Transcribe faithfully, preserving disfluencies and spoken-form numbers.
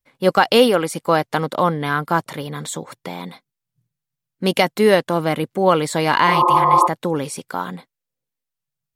joka ei olisi koettanut onneaan Katriinan suhteen. Mikä työtoveri, puoliso ja äiti hänestä tulisikaan.